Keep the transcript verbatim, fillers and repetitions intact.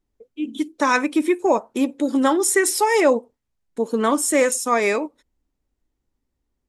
E que tava e que ficou. E por não ser só eu, por não ser só eu,